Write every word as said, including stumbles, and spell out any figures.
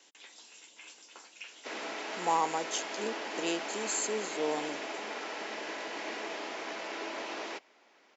мамочки третий сезон